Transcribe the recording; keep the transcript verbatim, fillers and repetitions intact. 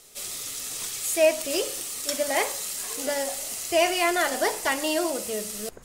சேர்த்து இதில் இந்த தேவையான அளவு தண்ணியும் ஊற்றி வச்சுருவோம்.